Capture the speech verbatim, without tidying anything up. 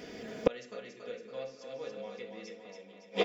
But it's quite difficult because Singapore is a market-based economy.